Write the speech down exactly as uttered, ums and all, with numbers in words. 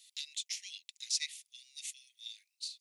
and trot as if on the four winds.